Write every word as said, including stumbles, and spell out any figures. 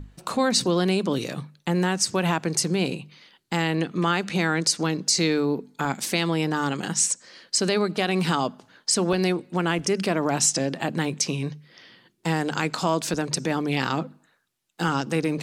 of course, will enable you. And that's what happened to me. And my parents went to uh, Family Anonymous. So they were getting help. So when they when I did get arrested at nineteen and I called for them to bail me out, uh, they didn't